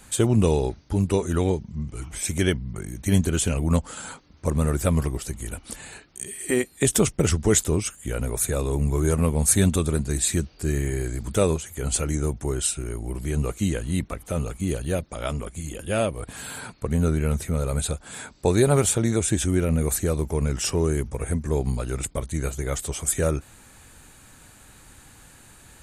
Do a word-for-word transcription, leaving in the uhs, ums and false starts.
Segundo punto, y luego, si quiere, tiene interés en alguno, pormenorizamos lo que usted quiera. Eh, estos presupuestos que ha negociado un gobierno con ciento treinta y siete diputados y que han salido pues eh, urdiendo aquí y allí, pactando aquí y allá, pagando aquí y allá, poniendo dinero encima de la mesa, podrían haber salido si se hubieran negociado con el P S O E, por ejemplo, mayores partidas de gasto social